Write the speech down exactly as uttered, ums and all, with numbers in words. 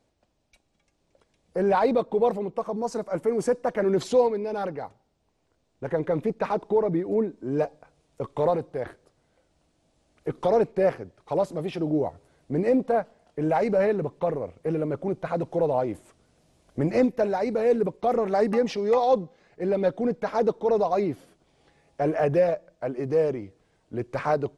اللعيبه الكبار في منتخب مصر في ألفين وستة كانوا نفسهم ان انا ارجع، لكن كان في اتحاد كوره بيقول لا، القرار اتاخد القرار اتاخد خلاص مفيش رجوع. من امتى اللعيبه هي اللي بتقرر الا لما يكون اتحاد الكوره ضعيف؟ من امتى اللعيبه هي اللي بتقرر اللعيب يمشي ويقعد الا لما يكون اتحاد الكوره ضعيف؟ الاداء الاداري لاتحاد